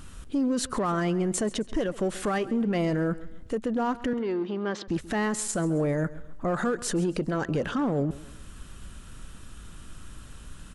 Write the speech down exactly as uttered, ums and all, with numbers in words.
He was crying in such a pitiful, frightened manner that the doctor knew he must be fast somewhere or hurt so he could not get home.